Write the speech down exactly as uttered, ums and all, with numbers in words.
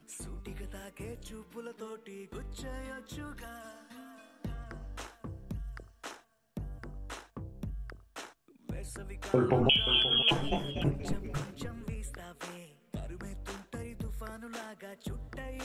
సూటిగా తాకే చూపులతోటి గుచ్చేయొచ్చుగా వేసవి కొంచెం కొంచెం వీస్తావే తరుమెత్తుంటరి తుఫాను లాగా చుట్టై